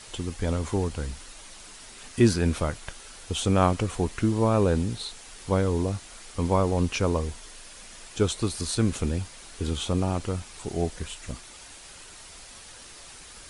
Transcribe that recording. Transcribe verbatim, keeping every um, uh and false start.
to the pianoforte, is in fact a sonata for two violins, viola and violoncello, just as the symphony is a sonata for orchestra.